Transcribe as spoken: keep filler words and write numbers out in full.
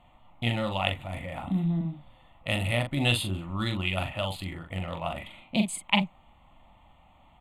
inner life I have. Mm-hmm. And happiness is really a healthier inner life. It's, I